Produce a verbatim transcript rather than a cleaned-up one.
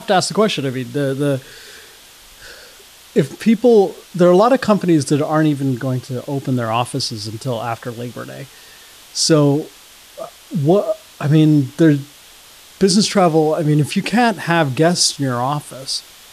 to ask the question. I mean, the the if people, there are a lot of companies that aren't even going to open their offices until after Labor Day. So, what I mean, there's business travel. I mean, if you can't have guests in your office,